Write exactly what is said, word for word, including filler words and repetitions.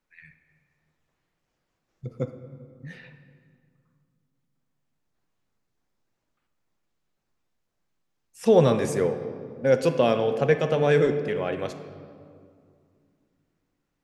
そうなんですよ。だからちょっとあの、食べ方迷うっていうのはありました。